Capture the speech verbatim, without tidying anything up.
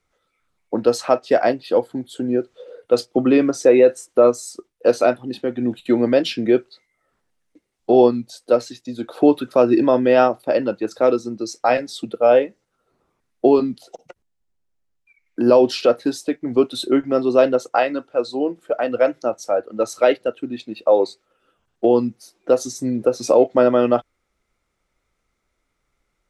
Und das hat ja eigentlich auch funktioniert. Das Problem ist ja jetzt, dass es einfach nicht mehr genug junge Menschen gibt und dass sich diese Quote quasi immer mehr verändert. Jetzt gerade sind es eins zu drei und laut Statistiken wird es irgendwann so sein, dass eine Person für einen Rentner zahlt und das reicht natürlich nicht aus. Und das ist, ein, das ist auch meiner Meinung nach